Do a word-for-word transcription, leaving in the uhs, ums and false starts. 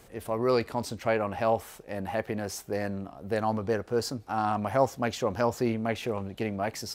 If I really concentrate on health and happiness, then, then I'm a better person. Um, my health, make sure I'm healthy, make sure I'm getting my exercise.